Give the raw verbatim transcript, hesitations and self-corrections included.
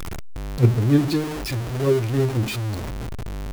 El pendiente circular es bien conservado.